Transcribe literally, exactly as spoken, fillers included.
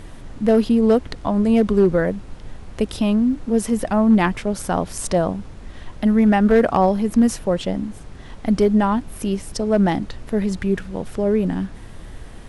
Though he looked only a bluebird, the king was his own natural self still, and remembered all his misfortunes, and did not cease to lament for his beautiful Florina.